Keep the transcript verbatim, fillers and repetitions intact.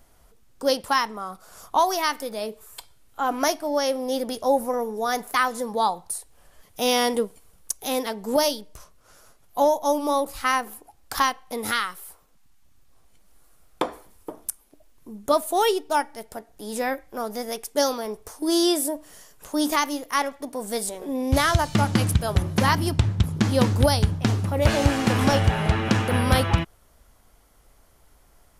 Great plasma. All we have today, a microwave need to be over one thousand watts, and and a grape all, almost have cut in half. Before you start this procedure, no, this experiment, please, please have your adult supervision. Now let's start the experiment. Grab your your grape and put it in the microwave. The mic.